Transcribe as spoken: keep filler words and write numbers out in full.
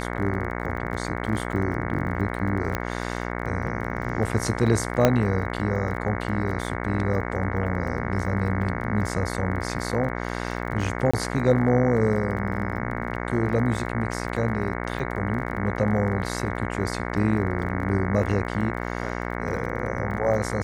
parce que on sait tous que le vécu, euh, euh, en fait c'était l'Espagne qui a conquis euh, ce pays-là pendant euh, les années mille cinq cents mille six cents. Je pense qu'également euh, que la musique mexicaine est très connue, notamment celle que tu as citée, euh, le mariachi. Euh, moi,